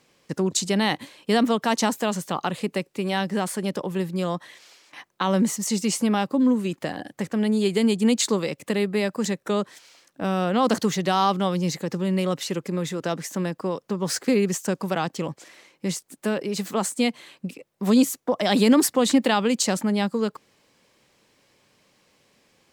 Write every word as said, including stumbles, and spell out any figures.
To určitě ne. Je tam velká část, která se stala architekty, nějak zásadně to ovlivnilo, ale myslím si, že když s něma jako mluvíte, tak tam není jeden jediný člověk, který by jako řekl, uh, no tak to už je dávno, a oni říkali, to byly nejlepší roky mého života, abych tam jako, to bylo skvělé, kdyby se to jako vrátilo. Že, to, že vlastně oni spo, a jenom společně trávili čas na nějakou tak